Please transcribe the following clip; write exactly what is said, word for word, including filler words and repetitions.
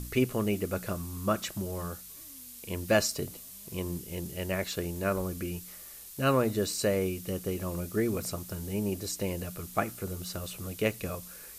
people need to become much more invested in, in, and actually not only be, not only just say that they don't agree with something, they need to stand up and fight for themselves from the get-go